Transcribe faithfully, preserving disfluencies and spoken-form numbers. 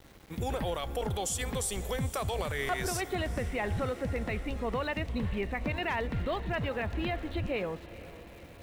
Una hora por doscientos cincuenta dólares. Aprovecha el especial, solo sesenta y cinco dólares, limpieza general, dos radiografías y chequeos.